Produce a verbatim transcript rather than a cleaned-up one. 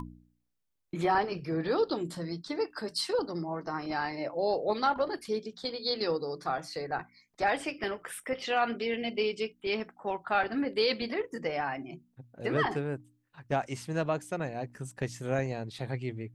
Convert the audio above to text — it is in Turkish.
Yani görüyordum tabii ki ve kaçıyordum oradan yani. O onlar bana tehlikeli geliyordu o tarz şeyler. Gerçekten o kız kaçıran birine değecek diye hep korkardım ve değebilirdi de yani. Değil Evet, mi? evet. Ya ismine baksana ya, kız kaçıran, yani şaka gibi.